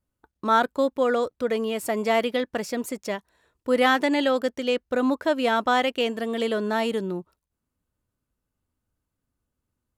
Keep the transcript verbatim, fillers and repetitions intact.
Marco Polo തുടങ്ങിയ സഞ്ചാരികൾ പ്രശംസിച്ച പുരാതന ലോകത്തിലെ പ്രമുഖ വ്യാപാര കേന്ദ്രങ്ങളിലൊന്നായിരുന്നു